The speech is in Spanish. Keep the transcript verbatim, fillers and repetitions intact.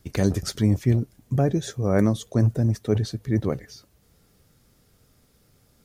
Musical de Springfield, varios ciudadanos cuentan historias espirituales.